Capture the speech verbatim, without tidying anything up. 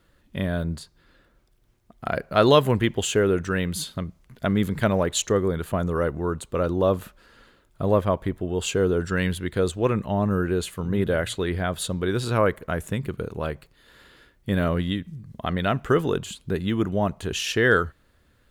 And I I love when people share their dreams. I'm I'm even kind of like struggling to find the right words, but I love I love how people will share their dreams, because what an honor it is for me to actually have somebody. This is how I, I think of it. Like, you know, you, I mean, I'm privileged that you would want to share